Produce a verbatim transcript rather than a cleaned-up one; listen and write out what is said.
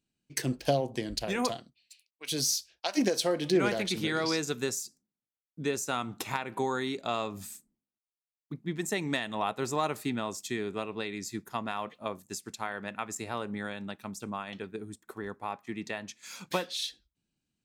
compelled the entire you know, time, which is, I think that's hard to do. You know, I think the hero movies. is of this, this um, category of, we've been saying men a lot. There's a lot of females too, a lot of ladies who come out of this retirement. Obviously Helen Mirren like comes to mind, of the, whose career popped, Judi Dench. But